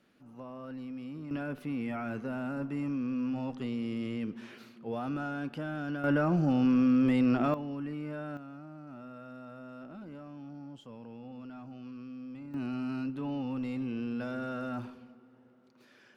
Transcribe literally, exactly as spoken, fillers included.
الظالمين في عذاب مقيم وما كان لهم من أولياء ينصرونهم من دون الله